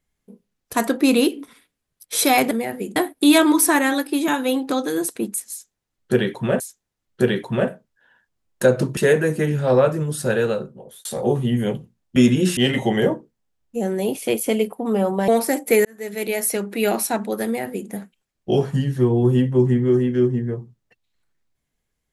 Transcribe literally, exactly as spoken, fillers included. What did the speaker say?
Catupiry, cheddar, minha vida. E a mussarela que já vem em todas as pizzas. Peraí, como é? Peraí, como é? Catupiry, cheddar, queijo ralado e mussarela. Nossa, horrível. Beliche, ele comeu? Eu nem sei se ele comeu, mas com certeza deveria ser o pior sabor da minha vida. Horrível, horrível, horrível, horrível, horrível.